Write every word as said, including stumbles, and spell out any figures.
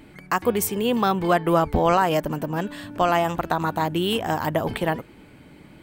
Aku di sini membuat dua pola ya teman-teman. Pola yang pertama tadi uh, ada ukiran